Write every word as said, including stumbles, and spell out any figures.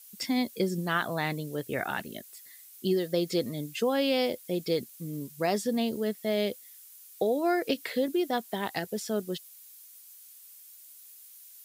content is not landing with your audience. Either they didn't enjoy it, they didn't resonate with it, or it could be that that episode was